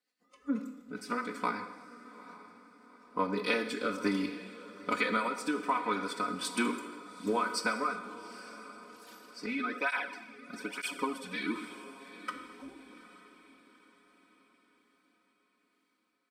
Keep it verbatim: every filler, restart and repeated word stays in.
It's not declining. On the edge of the... Okay, now let's do it properly this time. Just do it once. Now run. See, like that. That's what you're supposed to do.